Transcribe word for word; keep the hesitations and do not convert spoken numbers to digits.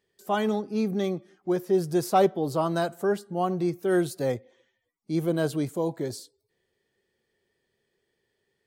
final evening with His disciples on that first Maundy Thursday, even as we focus